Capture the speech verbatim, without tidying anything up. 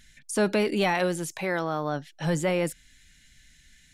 So, but yeah, it was this parallel of Hosea is